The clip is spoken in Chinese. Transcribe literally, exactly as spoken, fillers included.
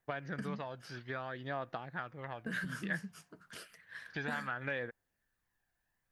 完成多少指标，一定要打卡多少的地点，其实还蛮累的。